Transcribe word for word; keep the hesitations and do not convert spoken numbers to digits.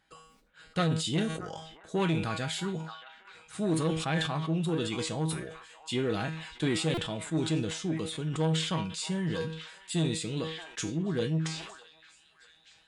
但结果颇令大家失望。负责排查工作的几个小组即日来对现场附近的数个村庄上千人进行了逐人处理。